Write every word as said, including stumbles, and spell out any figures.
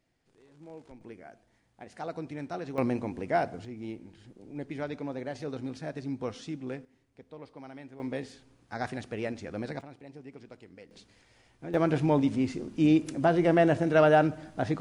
És molt complicat. A escala continental és igualment complicat. O sigui, un episodi com el de Grècia el dos mil set és impossible que tots els comandaments de bombers agafin experiència. Només agafen experiència el dia que els toqui amb ells. Llavors és molt difícil. I bàsicament estem treballant la